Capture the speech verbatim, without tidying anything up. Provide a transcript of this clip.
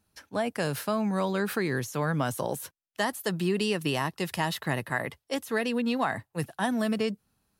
Like a foam roller for your sore muscles. That's the beauty of the Active Cash credit card. It's ready when you are with unlimited